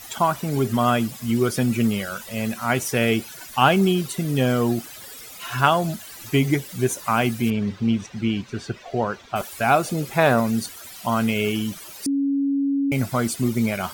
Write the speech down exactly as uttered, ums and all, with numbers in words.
talking with my U S engineer and I say, I need to know how big this I-beam needs to be to support a thousand pounds on a hoist moving at a